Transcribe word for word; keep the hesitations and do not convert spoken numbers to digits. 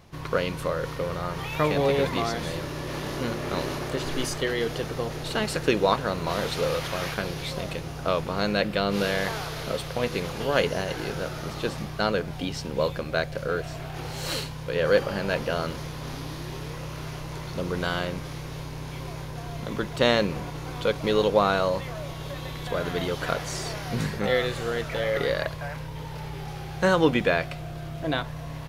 brain fart going on. Probably Can't think of a decent name. Hmm. Oh. Just to be stereotypical. It's not exactly water on Mars, though. That's why I'm kind of just thinking. Oh, behind that gun there, I was pointing right at you. That was just not a decent welcome back to Earth. But yeah, right behind that gun. Number nine. Number ten. Took me a little while. That's why the video cuts. There it is right there. Yeah. And we'll be back. For now.